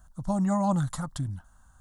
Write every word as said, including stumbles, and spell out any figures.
"Upon your honour, Captain."